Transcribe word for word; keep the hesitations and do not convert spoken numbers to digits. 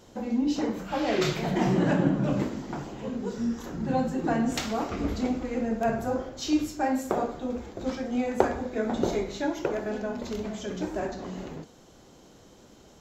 Stawili się w kolejkę. Drodzy Państwo, dziękujemy bardzo. Ci z Państwa, którzy nie zakupią dzisiaj książki, a będą chcieli przeczytać,